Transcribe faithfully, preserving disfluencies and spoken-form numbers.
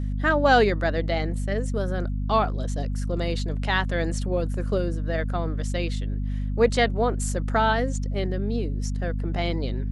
"How well your brother dances," was an artless exclamation of Catherine's towards the close of their conversation, which at once surprised and amused her companion.